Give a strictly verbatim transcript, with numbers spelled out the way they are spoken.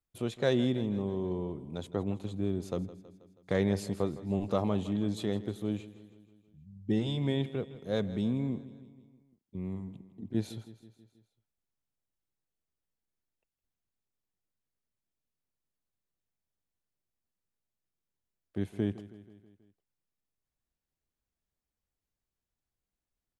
pessoas caírem no, nas perguntas dele, sabe? Caírem assim, faz- montar armadilhas e chegar em pessoas bem menos. pre- É, bem. Em, em pessoas. Perfeito.